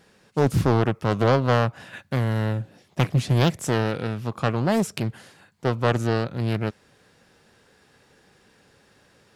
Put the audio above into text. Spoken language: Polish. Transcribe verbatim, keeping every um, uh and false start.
utwór podoba. Tak mi się nie chce w wokalu męskim, to bardzo nie